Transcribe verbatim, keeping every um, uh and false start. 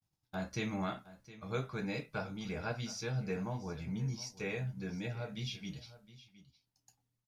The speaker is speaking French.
Un témoin reconnaît parmi les ravisseurs des membres du ministère de Merabichvili.